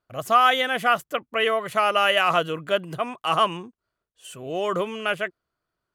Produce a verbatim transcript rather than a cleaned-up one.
रसायनशास्त्रप्रयोगशालायाः दुर्गन्धम् अहं सोढुं न शक्नोमि।